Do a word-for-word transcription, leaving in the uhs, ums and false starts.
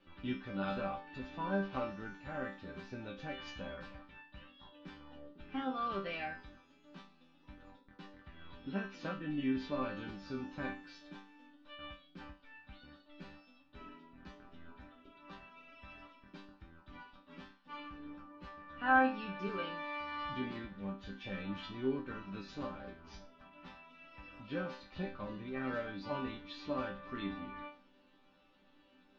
You can add up to five hundred characters in the text area. Hello there. Let's add a new slide and some text. How are you doing? Do you want to change the order of the slides? Just click on the arrows on each slide preview.